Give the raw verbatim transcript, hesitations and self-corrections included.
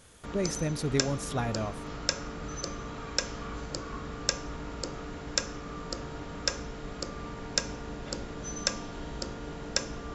Place them so they won't slide off.